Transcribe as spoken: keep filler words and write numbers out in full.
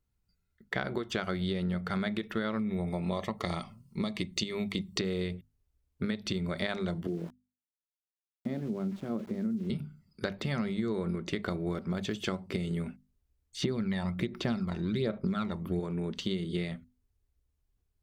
Ka gucako yenyo ka ma gitwero nwongo motoka ma kitingo ki ter me tingo en labwor. En i wang cawa enoni latino yo onwo tye ka wot ma cokcok kenyo, ci oneno kit can malyet ma labwor onwo tye iye.